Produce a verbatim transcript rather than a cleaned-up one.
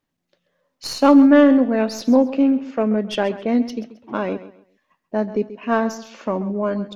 Some men were smoking from a gigantic pipe that they passed from one